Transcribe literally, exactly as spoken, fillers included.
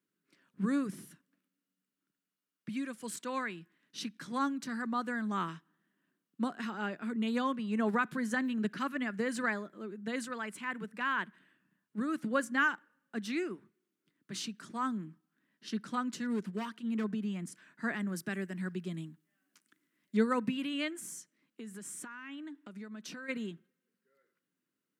Ruth, beautiful story. She clung to her mother-in-law, uh, her Naomi, you know, representing the covenant of the, Israel, the Israelites had with God. Ruth was not a Jew, but she clung. She clung to Ruth, walking in obedience. Her end was better than her beginning. Your obedience is the sign of your maturity.